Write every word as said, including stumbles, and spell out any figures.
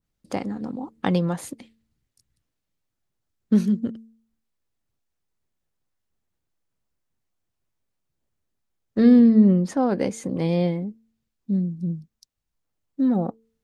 みたいなのもありますね。うん、そうですね。うんうん。もう